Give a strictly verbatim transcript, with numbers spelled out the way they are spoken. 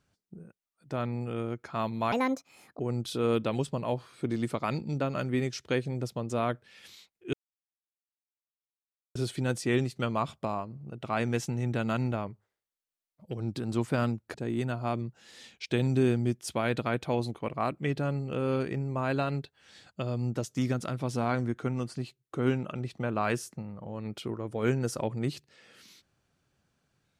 Dann äh, kam Mailand und äh, da muss man auch für die Lieferanten dann ein wenig sprechen, dass man sagt, es ist finanziell nicht mehr machbar. Drei Messen hintereinander. Und insofern, Italiener haben Stände mit zweitausend, dreitausend Quadratmetern äh, in Mailand, ähm, dass die ganz einfach sagen, wir können uns nicht Köln nicht mehr leisten und oder wollen es auch nicht.